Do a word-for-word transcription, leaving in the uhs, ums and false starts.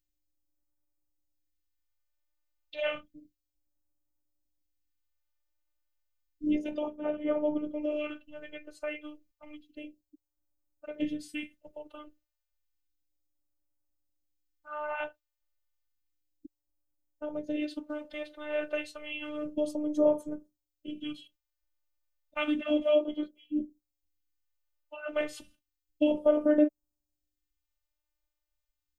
E esse tornaria ao longo do dolor que já devia ter saído há muito tempo. Para que já sei que estou voltando. Ah, não, mas aí é sobre o texto, né? Daí também eu gosto muito de óbvio, né? Meu Deus. Ah, me deu o meu Deus. Ah, mas. Pô, para perder.